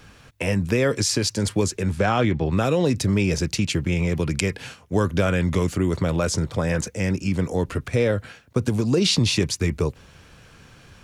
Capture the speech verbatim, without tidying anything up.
And their assistance was invaluable, not only to me as a teacher being able to get work done and go through with my lesson plans and even or prepare, but the relationships they built.